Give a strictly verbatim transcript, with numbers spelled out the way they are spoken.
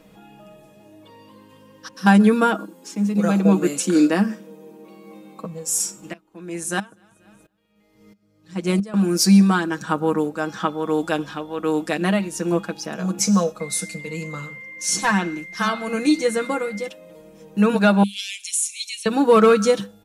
hanyuma sinzi niba arimo gutinda komeza ndakomeza nkajya njya mu nzu y'Imana nkaboroga nkaboroga nkaboroga nararize mwoka byara umutima ukawusuka imbere y'Imana cyane nta muntu nigeze mborogera n'umugabo wanjye sinigeze muborogera